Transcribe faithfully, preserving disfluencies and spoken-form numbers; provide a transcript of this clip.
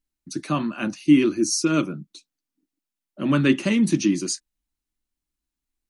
to come and heal his servant. And when they came to Jesus,